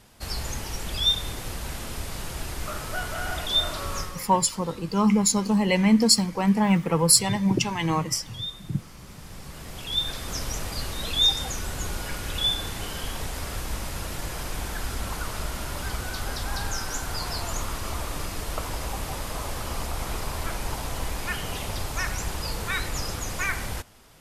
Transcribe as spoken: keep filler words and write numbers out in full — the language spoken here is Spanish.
El fósforo y todos los otros elementos se encuentran en proporciones mucho menores.